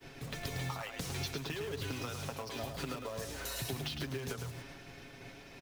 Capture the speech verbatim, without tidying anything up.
Hi, ich bin Theo, ich bin seit zweitausendachtzehn dabei und bin hier in der